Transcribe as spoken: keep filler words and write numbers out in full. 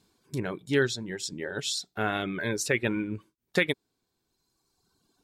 you know, years and years and years. Um, and it's taken taken